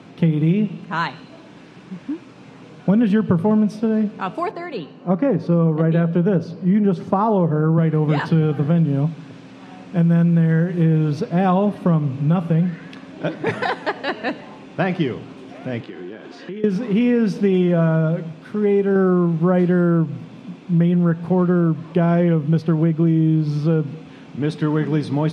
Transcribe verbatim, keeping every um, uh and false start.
Katie. Hi. Mm-hmm. When is your performance today? Uh, four thirty. Okay, so right after this. You can just follow her right over yeah. to the venue. And then there is Al from Nothing. Uh, thank you. Thank you, yes. He is, he is the uh, creator, writer, main recorder guy of Mister Wiggly's... Uh, Mister Wiggly's Moist